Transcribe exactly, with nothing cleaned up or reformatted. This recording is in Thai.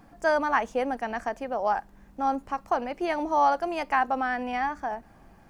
เจอมาหลายเคสเหมือนกันนะคะที่แบบว่านอนพักผ่อนไม่เพียงพอแล้วก็มีอาการประมาณนี้ค่ะ